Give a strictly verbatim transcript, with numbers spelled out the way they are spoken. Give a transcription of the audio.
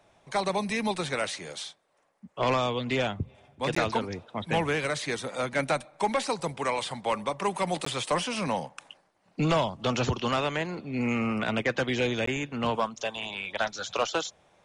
Alcalde, bon dia i moltes gràcies. Hola, bon dia. Bon Què dia. tal, Jordi? Com estem? Molt bé, gràcies. Encantat. Com va ser el temporal a Sant Pont? Va provocar moltes destrosses o no? No, doncs afortunadament en aquest episodi d'ahir no vam tenir grans destrosses.